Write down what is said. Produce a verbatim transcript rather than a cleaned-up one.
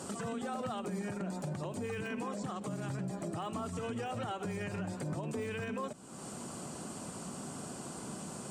Amaso y habla ver, no miremos a parar. Amaso y habla ver, no miremos.